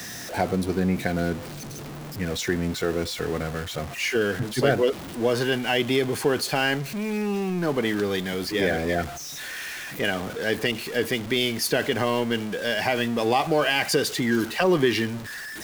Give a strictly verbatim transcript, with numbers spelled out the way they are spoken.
happens with any kind of, you know, streaming service or whatever. So sure, it's like, what, was it an idea before its time? Mm, nobody really knows yet. Yeah, yeah. You know, I think I think being stuck at home and uh, having a lot more access to your television